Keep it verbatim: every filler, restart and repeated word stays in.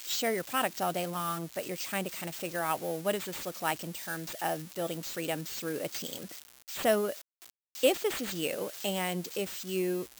share your product all day long, but you're trying to kind of figure out, well, what does this look like in terms of building freedom through a team? So if this is you, and if you